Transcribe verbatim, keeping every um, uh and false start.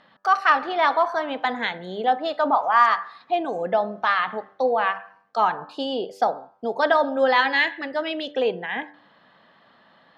ก็คราวที่แล้วก็เคยมีปัญหานี้แล้วพี่ก็บอกว่าให้หนูดมปลาทุกตัวก่อนที่ส่งหนูก็ดมดูแล้วนะมันก็ไม่มีกลิ่นนะ